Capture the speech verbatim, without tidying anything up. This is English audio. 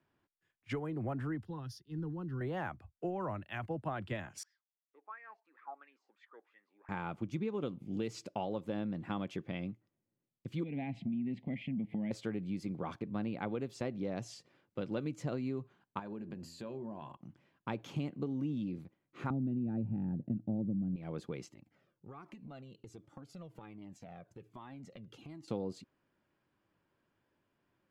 Join Wondery Plus in the Wondery app or on Apple Podcasts. If I asked you how many subscriptions you have, would you be able to list all of them and how much you're paying? If you would have asked me this question before I started using Rocket Money, I would have said yes. But let me tell you, I would have been so wrong. I can't believe how many I had and all the money I was wasting. Rocket Money is a personal finance app that finds and cancels